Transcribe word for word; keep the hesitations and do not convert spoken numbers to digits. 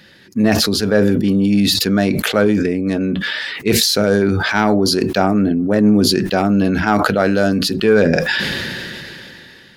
nettles have ever been used to make clothing, and if so, how was it done, and when was it done, and how could I learn to do it?